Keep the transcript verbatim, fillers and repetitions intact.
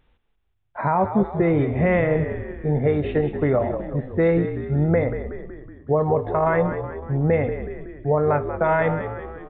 How to say hand in Haitian Creole? You say main. One more time, main. One last time,